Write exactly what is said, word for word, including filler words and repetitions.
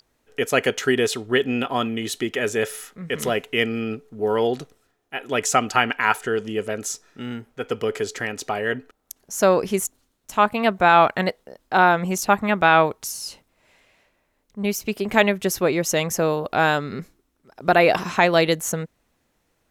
it's like a treatise written on Newspeak as if mm-hmm. it's like in world, like sometime after the events mm. that the book has transpired. So he's talking about, and it, um, he's talking about Newspeak and kind of just what you're saying. So, um, but I highlighted some